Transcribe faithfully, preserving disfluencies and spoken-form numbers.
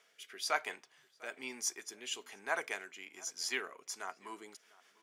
per second, that means its initial kinetic energy is zero. It's not moving.